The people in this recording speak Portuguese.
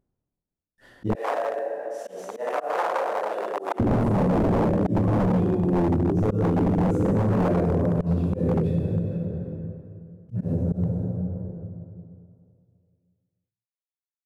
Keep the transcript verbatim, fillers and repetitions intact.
E é, sim, é os amigos são completamente diferentes, né?